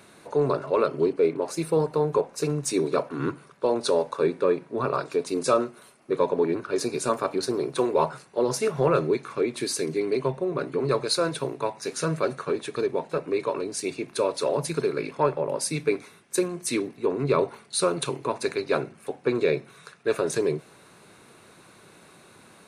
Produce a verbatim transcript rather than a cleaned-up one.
公民可能會被莫斯科當局徵召入伍，幫助佢對烏克蘭嘅戰爭。美國國務院喺星期三發表聲明中話，俄羅斯可能會拒絕承認美國公民擁有嘅雙重國籍身份，拒絕佢哋獲得美國領事協助，阻止佢哋離開俄羅斯，並徵召擁有雙重國籍嘅人服兵役。呢份聲明